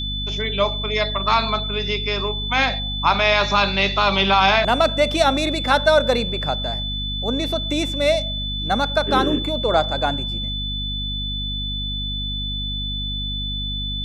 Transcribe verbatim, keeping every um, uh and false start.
यशस्वी लोकप्रिय प्रधानमंत्री जी के रूप में हमें ऐसा नेता मिला है। नमक देखिए अमीर भी खाता है और गरीब भी खाता है। उन्नीस सौ तीस में नमक का कानून क्यों तोड़ा था गांधी जी ने?